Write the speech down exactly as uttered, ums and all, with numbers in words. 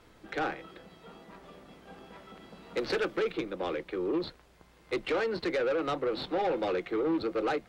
kind. Instead of breaking the molecules, it joins together a number of small molecules of the light